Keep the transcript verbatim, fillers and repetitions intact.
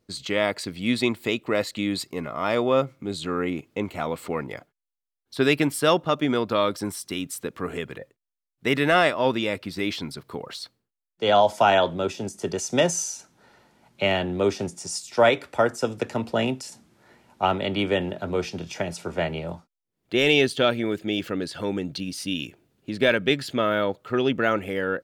jacks of using fake rescues in Iowa, Missouri, and California, so they can sell puppy mill dogs in states that prohibit it. They deny all the accusations, of course. They all filed motions to dismiss and motions to strike parts of the complaint, um, and even a motion to transfer venue. Danny is talking with me from his home in D C. He's got a big smile, curly brown hair,